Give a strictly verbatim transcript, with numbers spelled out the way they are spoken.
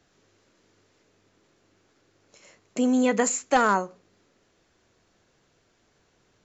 ты меня достал